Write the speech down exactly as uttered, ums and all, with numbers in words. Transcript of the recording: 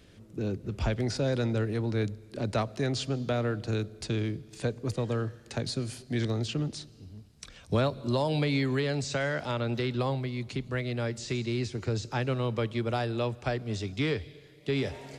the, the piping side, and they're able to adapt the instrument better to, to fit with other types of musical instruments? Well, long may you reign, sir, and indeed long may you keep bringing out C Ds, because I don't know about you, but I love pipe music. Do you? Do you?